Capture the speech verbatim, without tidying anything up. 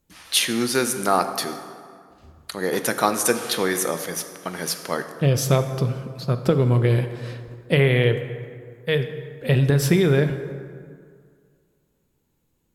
chooses not to. Okay, it's a constant choice of his, on his part. Exacto, exacto, como que eh, él, él decide